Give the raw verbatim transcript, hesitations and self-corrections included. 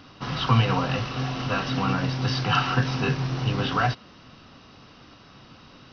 swimming away, that's when I discovered that he was rescued.